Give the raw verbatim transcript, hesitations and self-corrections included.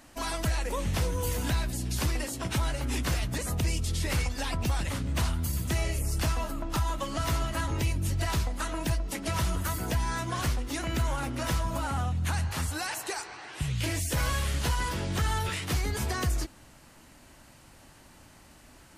I'm ready. Life's sweet as honey. Yeah, this beach shade like money. This go all alone. I'm into that. I'm good to go. I'm diamond. You know I glow up. Hey, so let's go. 'Cause I, I, I'm in the stars.